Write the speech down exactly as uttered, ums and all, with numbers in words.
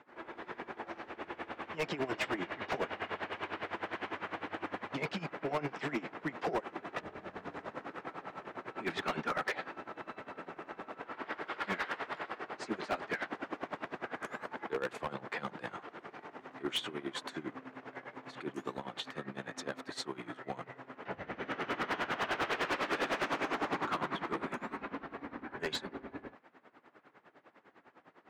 Yankee one three, report. Yankee one three, report. Wave's gone dark. Here, see what's out there. They're at final countdown. Here's Soyuz two. Scheduled to launch ten minutes after Soyuz one. Comms building. Mason.